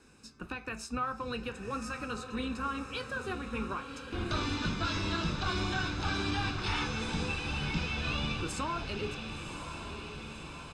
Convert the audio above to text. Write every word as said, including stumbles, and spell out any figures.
The fact that Snarf only gets one second of screen time, it does everything right. The song and its